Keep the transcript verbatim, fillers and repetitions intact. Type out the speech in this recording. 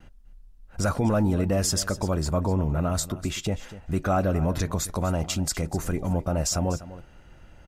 Zachumlaní lidé se skakovali z vagónů na nástupiště, vykládali modře kostkované čínské kufry omotané samolepkou